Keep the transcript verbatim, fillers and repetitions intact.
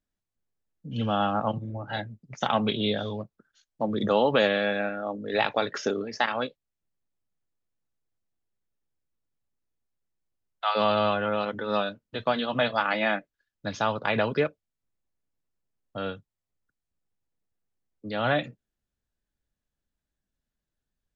Nhưng mà ông sao ông bị ờ, ông bị đố về ông bị lạc qua lịch sử hay sao ấy? Rồi rồi rồi, rồi, được rồi, thế coi như hôm nay hòa nha, lần sau tái đấu tiếp. Ừ, nhớ đấy.